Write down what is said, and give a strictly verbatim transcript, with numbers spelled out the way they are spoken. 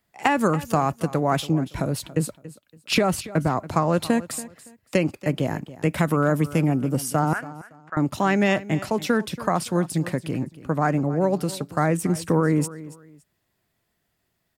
ever thought that the Washington Post is just about politics, think again. They cover everything under the sun, from climate and culture to crosswords and cooking, providing a world of surprising stories